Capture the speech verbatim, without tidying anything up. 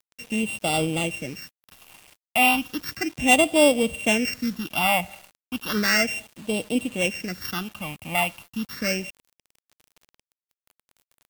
freestyle license. And it's compatible with SansDDL, which allows the integration of some code like dtrace